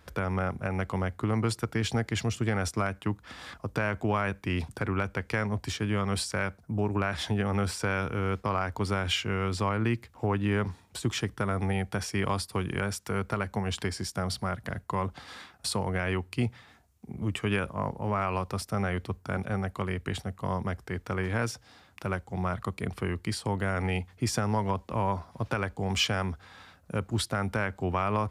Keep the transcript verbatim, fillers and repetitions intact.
értelme ennek a megkülönböztetésnek, és most ugyanezt látjuk a telco i té területeken, ott is egy olyan összeborulás, egy olyan összetalálkozás zajlik, hogy szükségtelenné teszi azt, hogy ezt Telecom és T-Systems márkákkal szolgáljuk ki. Úgyhogy a, a vállalat aztán eljutott ennek a lépésnek a megtételéhez. Telekom márkaként fogjuk kiszolgálni, hiszen maga a, a Telekom sem pusztán telco vállalat,